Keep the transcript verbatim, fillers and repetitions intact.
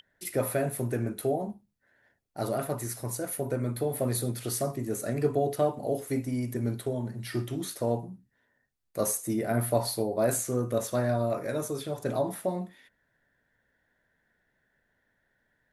richtiger Fan von Dementoren. Also einfach dieses Konzept von Dementoren fand ich so interessant, wie die das eingebaut haben, auch wie die Dementoren introduced haben, dass die einfach so, weißt du, das war ja, erinnerst du dich noch den Anfang?